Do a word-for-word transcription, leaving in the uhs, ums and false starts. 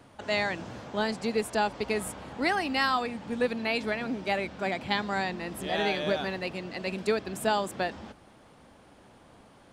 there and learn to do this stuff, because really now we, we live in an age where anyone can get a, like a camera and, and some yeah, editing yeah. equipment and they can and they can do it themselves. But